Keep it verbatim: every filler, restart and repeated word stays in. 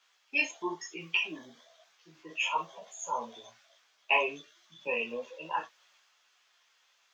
His books include "Keep the Trumpet Sounding" and "Bernard and Others".